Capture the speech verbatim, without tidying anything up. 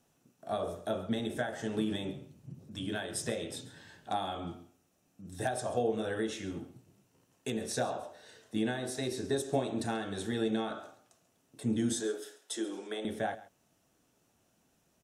of, of manufacturing leaving the United States, um, that's a whole nother issue in itself. The United States at this point in time is really not conducive to manufacturing